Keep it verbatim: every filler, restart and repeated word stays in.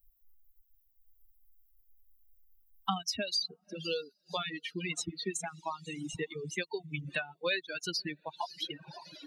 嗯，确实，就是关于处理情绪相关的一些有一些共鸣的，我也觉得这是一部好片。